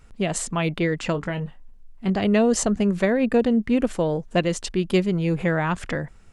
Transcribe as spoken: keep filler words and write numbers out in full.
Yes, my dear children, and I know something very good and beautiful that is to be given you hereafter.